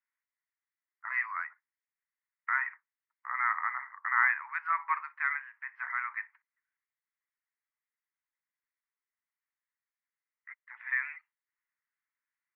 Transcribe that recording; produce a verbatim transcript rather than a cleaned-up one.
ايوه ايوه ايوه. انا انا انا عارف، وبيتزا هات برضه بتعمل بيتزا حلو جدا. انت فاهمني.